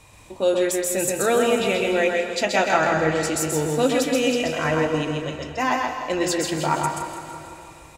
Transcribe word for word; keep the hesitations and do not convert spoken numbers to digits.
closures since early in January, check out our emergency school closures page, and I will leave a link to that in the description box.